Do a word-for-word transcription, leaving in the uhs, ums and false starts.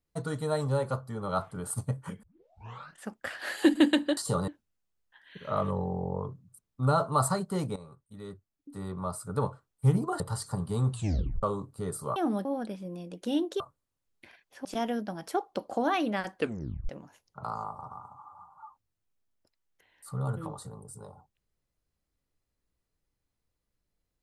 ないといけないんじゃないかっていうのがあってですね。そっか。してはね、あのーな、まあ、最低限入れてますが、でも、減りましたね。確かに現金を使うケースは。でもそうですね。で、現金持ち歩くのがちょっと怖いなって思ってます。ああ、それはあるかもしれないですね。